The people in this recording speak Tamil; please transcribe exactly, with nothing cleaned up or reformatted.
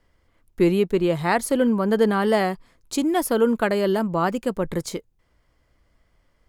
பெரிய பெரிய ஹேர் சலூன் வந்ததுனால சின்ன சலூன் கடையெல்லாம் பாதிக்கப்பட்டுருச்சு.